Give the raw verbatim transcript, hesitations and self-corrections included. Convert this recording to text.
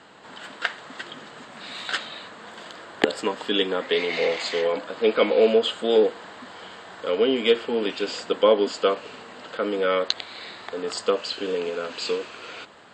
that's not filling up anymore. So um, I think I'm almost full. Now when you get full, it just, the bubbles stop coming out and it stops filling it up. So